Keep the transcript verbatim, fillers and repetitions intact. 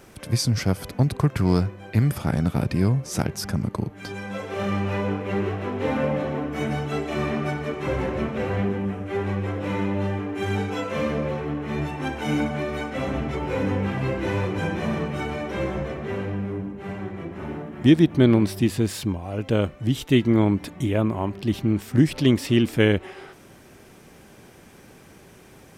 Wissenschaft und Kultur im Freien Radio Salzkammergut. Wir widmen uns dieses Mal der wichtigen und ehrenamtlichen Flüchtlingshilfe.